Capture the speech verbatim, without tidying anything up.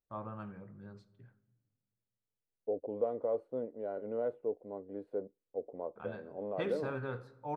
Davranamıyorum ne yazık ki. Okuldan kastın yani üniversite okumak, lise okumak Hani yani onlar değil hepsi, mi? evet evet.